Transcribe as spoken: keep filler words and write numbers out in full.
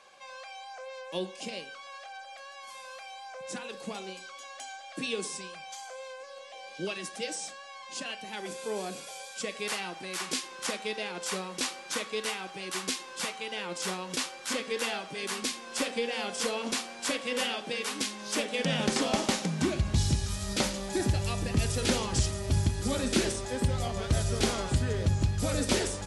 Okay. Talib Kweli, P O C. What is this? Shout out to Harry Fraud. Check it out, baby. Check it out, y'all. Check it out, baby. Check it out, y'all. Check it out, baby. Check it out, y'all. Check it out, baby. Check it out, y'all. This the upper echelon. What is this? It's the upper echelon. What is this?